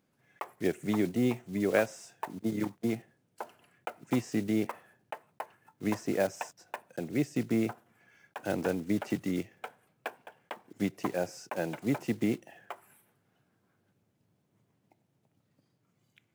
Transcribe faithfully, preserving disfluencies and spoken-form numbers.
We have V U D, V U S, V U B, V C D, V C S, and V C B, and then V T D, V T S, and V T B.